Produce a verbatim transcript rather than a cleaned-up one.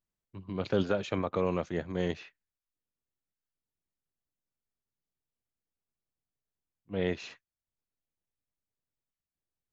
ما تلزقش المكرونة فيها، ماشي. ماشي.